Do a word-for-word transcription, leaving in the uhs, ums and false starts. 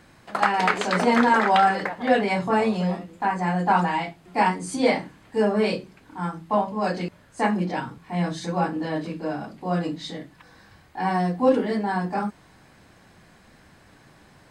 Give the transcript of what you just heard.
呃，首先呢，我热烈欢迎大家的到来，感谢各位啊，包括这个夏会长，还有使馆的这个郭领事，呃，郭主任呢刚。